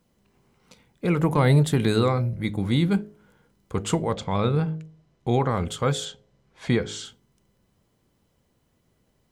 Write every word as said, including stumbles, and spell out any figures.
Eller du kan ringe til lederen Viggo Vive på toogtredive otteoghalvtreds firs.